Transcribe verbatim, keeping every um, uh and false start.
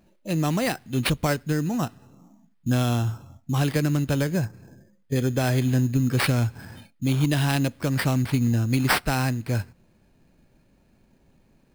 And mamaya, dun sa partner mo nga, na mahal ka naman talaga. Pero dahil nandun ka sa may hinahanap kang something na may listahan ka,